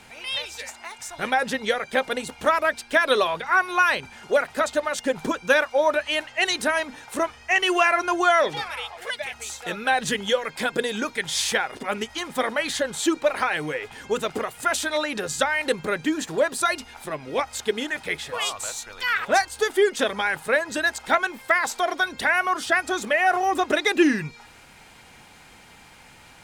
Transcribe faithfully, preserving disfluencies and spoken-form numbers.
Imagine your company's product catalog online, where customers can put their order in anytime from anywhere in the world. Imagine your company looking sharp on the information superhighway with a professionally designed and produced website from Watts Communications. Wait, oh, that's, really cool. That's the future, my friends, and it's coming faster than Tam O'Shanter's Mayor or the Brigadoon.